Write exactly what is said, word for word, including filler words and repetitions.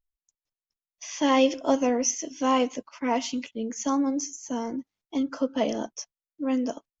Five others survived the crash including Salmon's son and co-pilot, Randall.